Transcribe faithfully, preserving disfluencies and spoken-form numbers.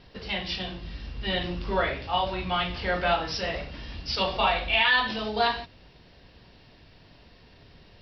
attention, then great. All we might care about is A. So if I add the left